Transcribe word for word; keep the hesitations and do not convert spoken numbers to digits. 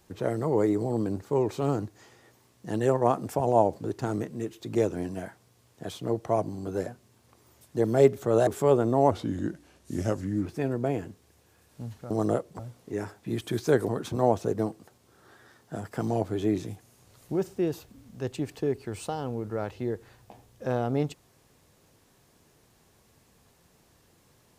Which there no way you want them in full sun, and they'll rot and fall off by the time it knits together in there. That's no problem with that. They're made for that. Further north, you you have to use thinner band. Okay. One up, yeah. If you use too thick where it's north, they don't uh, come off as easy. With this that you've took your sign wood right here, uh, I mean.